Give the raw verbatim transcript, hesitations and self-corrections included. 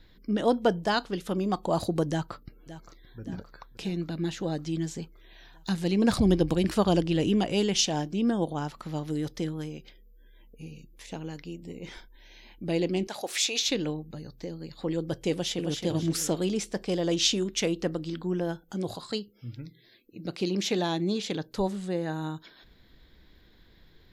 מאוד בדק, ולפעמים הכוח הוא בדק. בדק. בדק. כן, במשהו העדין הזה. אבל אם אנחנו מדברים כבר על הגילאים האלה, שהעדין מעורב כבר, ויותר, אפשר להגיד, באלמנט החופשי שלו, ביותר, יכול להיות בטבע שלו, יותר המוסרי להסתכל על האישיות שהיית בגלגול הנוכחי, בכלים של העני, של הטוב וה...